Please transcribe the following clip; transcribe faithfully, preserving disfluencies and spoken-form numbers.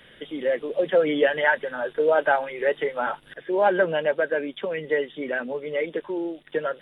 ရှိလဲအခုအုပ်ချုပ်ရေးရန်တွေကကျွန်တော်အစိုးရတာဝန်ယူတဲ့ချိန်မှာအစိုးရလုပ်ငန်းနဲ့ပတ်သက်ပြီးချုံ့ရင်ချက်ရှိလားမိုးပြင်းကြီးတစ်ခုကျွန်တော်